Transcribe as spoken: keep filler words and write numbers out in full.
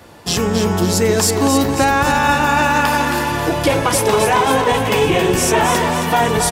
Juntos escutar o que a pastoral da criança vai nos